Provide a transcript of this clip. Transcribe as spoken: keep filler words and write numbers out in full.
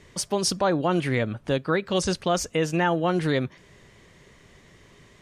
Sponsored by Wondrium. The Great Courses Plus is now Wondrium.